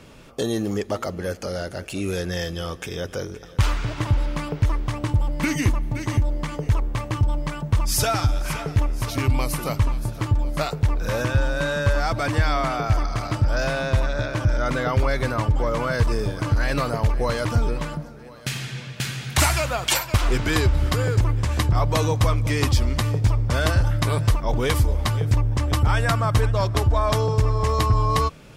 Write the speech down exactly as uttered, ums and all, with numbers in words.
Any me back a breath like a key when you okay. I tell you. Dig it, dig it. Sir, J Master. Eh, Abanyawa. Eh, and I'm working on quite where they. I know I'm quite. I tell you. Hey babe, I'll go come gauge him. Eh? I'll wait for. I am a bit of go.